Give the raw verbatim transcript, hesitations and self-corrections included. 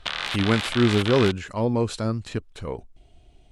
He went through the village almost on tiptoe.